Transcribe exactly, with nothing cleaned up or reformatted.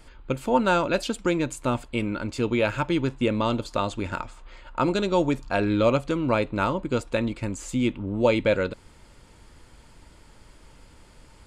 But for now, let's just bring that stuff in until we are happy with the amount of stars we have. I'm gonna go with a lot of them right now, because then you can see it way better.